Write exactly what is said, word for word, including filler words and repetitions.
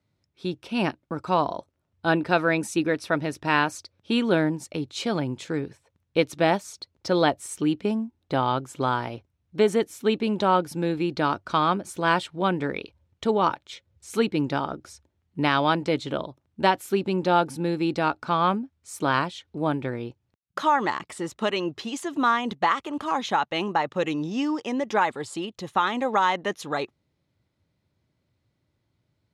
He can't recall. Uncovering secrets from his past, he learns a chilling truth. It's best to let sleeping dogs lie. Visit sleepingdogsmovie.com slash Wondery to watch Sleeping Dogs, now on digital. That's sleepingdogsmovie.com slash Wondery. CarMax is putting peace of mind back in car shopping by putting you in the driver's seat to find a ride that's right.